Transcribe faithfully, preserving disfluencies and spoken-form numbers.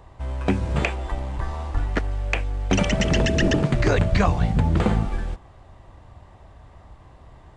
Good going.